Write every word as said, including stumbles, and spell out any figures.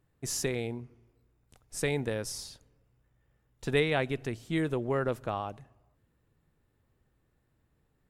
He's saying, saying this, today I get to hear the word of God.